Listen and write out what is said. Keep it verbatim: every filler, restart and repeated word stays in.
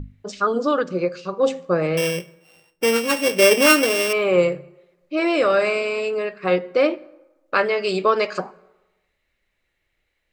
장소를 되게 가고 싶어 해. 그래서 사실 내년에 해외여행을 갈 때, 만약에 이번에 갔